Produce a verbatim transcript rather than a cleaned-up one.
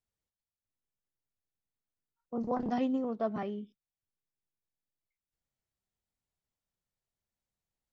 और वो अंधा ही नहीं होता भाई।